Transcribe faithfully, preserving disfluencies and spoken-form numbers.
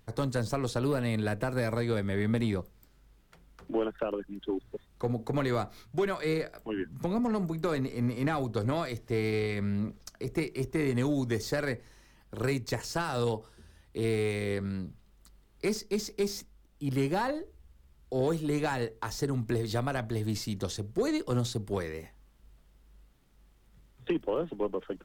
Gastón Chanzal lo saludan en la tarde de Radio M. Bienvenido. Buenas tardes, mucho gusto. ¿Cómo, cómo le va? Bueno, eh, Muy bien. Pongámoslo un poquito en, en, en autos, ¿no? Este, este, este D N U de ser rechazado, eh, ¿es, es, ¿es ilegal o es legal hacer un ple, llamar a plebiscito? ¿Se puede o no se puede? Sí, puede, se puede perfectamente.